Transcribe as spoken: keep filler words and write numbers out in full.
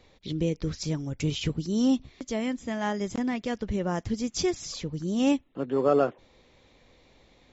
人别都是让我追修音讲样子啦来在那角度陪吧头几七十修音我就个了